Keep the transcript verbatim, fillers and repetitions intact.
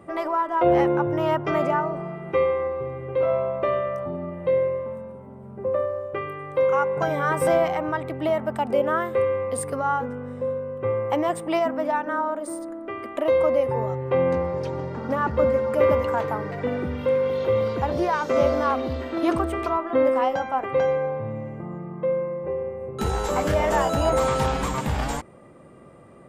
करने के बाद आप अपने ऐप में जाओ, आपको यहाँ से एम मल्टीप्लेयर पे कर देना है। इसके बाद एम एक्स प्लेयर पे जाना और इस ट्रिक को देखो। आप मैं आपको देख करके दिखाता हूँ। कर दिया, आप देखना, आप ये कुछ प्रॉब्लम दिखाएगा पर अरे यार आ गया।